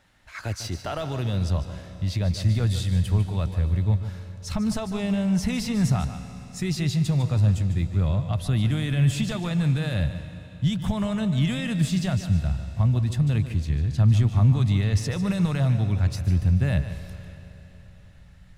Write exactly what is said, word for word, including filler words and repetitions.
다 같이 따라 부르면서 이 시간 즐겨주시면 좋을 것 같아요. 그리고 삼, 사 부에는 세 시 인사, 세 시에 신청곡과 사연 준비되어 있고요. 앞서 일요일에는 쉬자고 했는데 이 코너는 일요일에도 쉬지 않습니다. 광고 뒤 첫노래 퀴즈. 잠시 후 광고 뒤에 세븐의 노래 한 곡을 같이 들을 텐데